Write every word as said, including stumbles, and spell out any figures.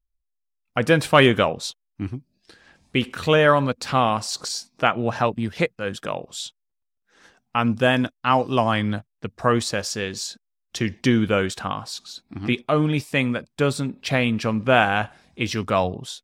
Identify your goals. Mm-hmm. Be clear on the tasks that will help you hit those goals. And then outline the processes to do those tasks. Mm-hmm. The only thing that doesn't change on there is your goals.